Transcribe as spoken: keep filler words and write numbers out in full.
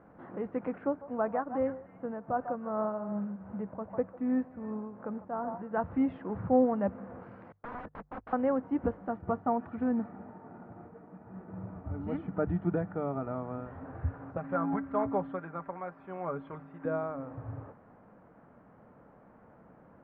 Et c'est quelque chose qu'on va garder. Ce n'est pas comme euh, des prospectus ou comme ça, des affiches. Au fond, on est, on est aussi parce que ça se passe entre jeunes. Euh, moi, je suis pas du tout d'accord. Alors, euh, ça fait un bout de temps qu'on reçoit des informations euh, sur le sida. Euh.